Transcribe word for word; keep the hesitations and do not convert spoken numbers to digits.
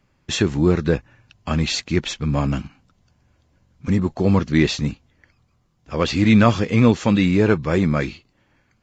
se woorde aan die skeepsbemanning. Moenie bekommerd wees nie. Daar was hierdie nag 'n engel van die Here by my.